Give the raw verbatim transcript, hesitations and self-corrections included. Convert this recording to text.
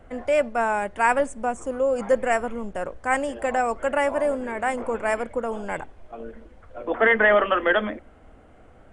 అంటే ట్రావెల్స్ బస్సులో ఇద్దరు డ్రైవర్లు ఉంటారు, కానీ ఇక్కడ ఒక్క డ్రైవరే ఉన్నాడా, ఇంకో డ్రైవర్ కూడా ఉన్నాడా? ఒకరే డ్రైవర్ ఉన్నారు మేడం.